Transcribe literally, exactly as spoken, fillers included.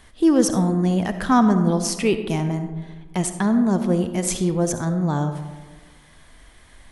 He was only a common little street gamin, as unlovely as he was unloved.